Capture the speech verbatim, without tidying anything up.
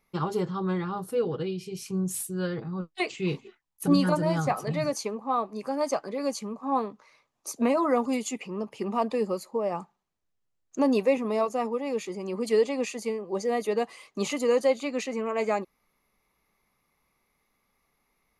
了解他们，然后费我的一些心思，然后去怎么样怎么样。你刚才讲的这个情况，你刚才讲的这个情况，没有人会去评评判对和错呀。那你为什么要在乎这个事情？你会觉得这个事情，我现在觉得你是觉得在这个事情上来讲。